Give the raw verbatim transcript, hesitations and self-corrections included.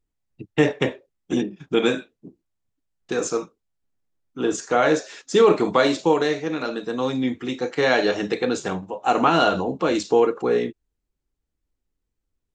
Donde te hacen- les caes. Sí, porque un país pobre generalmente no, no implica que haya gente que no esté armada, ¿no? Un país pobre puede